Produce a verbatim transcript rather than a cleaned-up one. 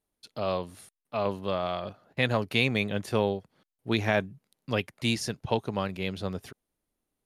of of uh, handheld gaming until we had like decent Pokemon games on the three.